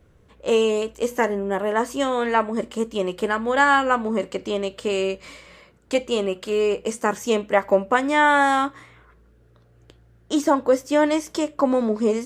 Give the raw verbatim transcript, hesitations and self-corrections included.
eh, estar en una relación, la mujer que tiene que enamorar, la mujer que tiene que, que tiene que estar siempre acompañada. Y son cuestiones que como mujeres